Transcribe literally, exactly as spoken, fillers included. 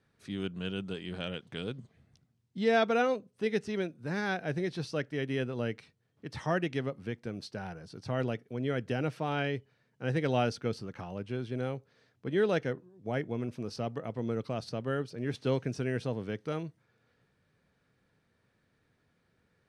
if you admitted that you had it good? Yeah, but I don't think it's even that. I think it's just like the idea that like it's hard to give up victim status. It's hard, like when you identify, and I think a lot of this goes to the colleges, you know, when you're like a white woman from the sub upper middle class suburbs and you're still considering yourself a victim,